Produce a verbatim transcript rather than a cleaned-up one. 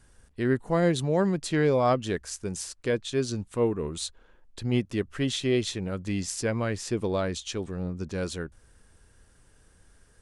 It requires more material objects than sketches and photos to meet the appreciation of these semi-civilized children of the desert.